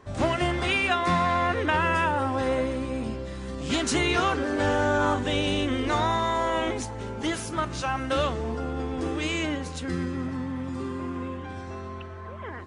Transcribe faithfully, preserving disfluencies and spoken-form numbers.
Pointing me on my way into your loving arms. This much I know is true.